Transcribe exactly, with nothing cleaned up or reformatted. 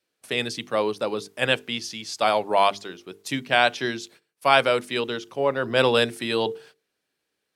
Fantasy Pros that was N F B C-style rosters with two catchers, five outfielders, corner, middle infield,